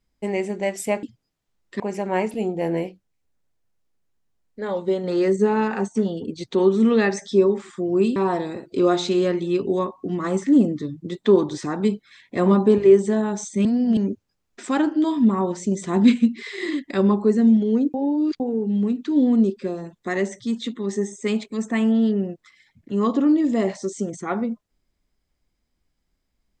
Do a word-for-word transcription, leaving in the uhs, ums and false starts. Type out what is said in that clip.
Veneza deve ser a coisa mais linda, né? Não, Veneza, assim, de todos os lugares que eu fui, cara, eu achei ali o, o mais lindo de todos, sabe? É uma beleza, assim, fora do normal, assim, sabe? É uma coisa muito, muito única. Parece que, tipo, você sente que você tá em, em outro universo, assim, sabe?